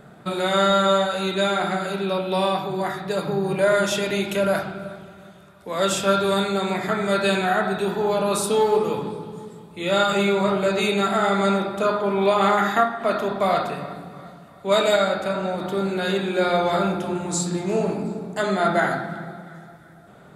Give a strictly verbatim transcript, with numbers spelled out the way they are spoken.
لا إله إلا الله وحده لا شريك له وأشهد أن محمدًا عبده ورسوله يا أيها الذين آمنوا اتقوا الله حق تقاته ولا تموتن إلا وأنتم مسلمون أما بعد